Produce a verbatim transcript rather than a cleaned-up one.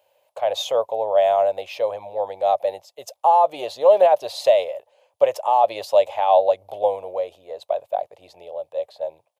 kind of circle around, and they show him warming up, and it's it's obvious. You don't even have to say it, but it's obvious like how like blown away he is by the fact that he's in the Olympics, and